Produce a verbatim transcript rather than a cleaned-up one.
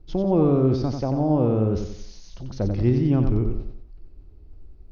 Son, euh, sincèrement, euh, je trouve que ça grésille un peu.